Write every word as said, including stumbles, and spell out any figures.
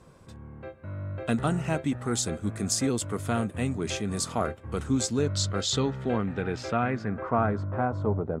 An unhappy person who conceals profound anguish in his heart but whose lips are so formed that his sighs and cries pass over them.